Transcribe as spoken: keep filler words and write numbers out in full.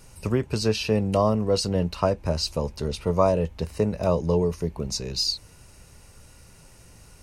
Three-position non-resonant high-pass filter is provided to thin out lower frequencies.